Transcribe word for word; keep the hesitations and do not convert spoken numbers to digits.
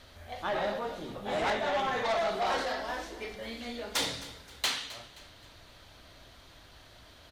Ai, vai um pouquinho. Aí vai dar um negócio lá. Acho que tem meio.